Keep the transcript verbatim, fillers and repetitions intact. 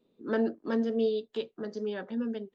มัน มันจะมีเกะ มันจะมีแบบที่มันเป็น